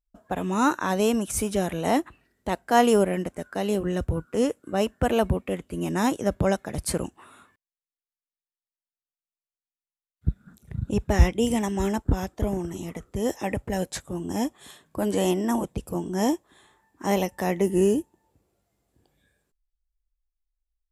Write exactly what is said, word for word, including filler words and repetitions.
அப்புறமா அதே மிக்ஸி ஜாரில் தக்காளி ஒரு ரெண்டு தக்காளியை உள்ளே போட்டு வைப்பரில் போட்டு எடுத்திங்கன்னா இதை போல் கிடச்சிரும். இப்போ அடிகனமான பாத்திரம் ஒன்று எடுத்து அடுப்பில் வச்சுக்கோங்க. கொஞ்சம் எண்ணெய் ஊற்றிக்கோங்க. அதில் கடுகு,